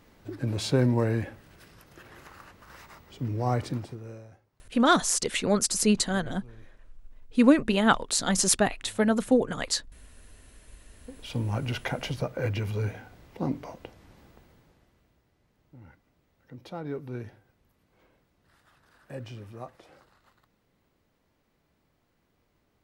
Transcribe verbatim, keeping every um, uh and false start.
In the same way, some white into there. He must, if she wants to see Turner. He won't be out, I suspect, for another fortnight. Sunlight just catches that edge of the plant pot. Right. I can tidy up the edges of that.